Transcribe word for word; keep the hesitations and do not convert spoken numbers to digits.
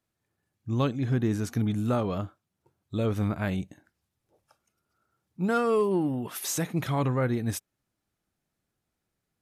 The likelihood is it's going to be lower, lower than the eight. No! Second card already, and it's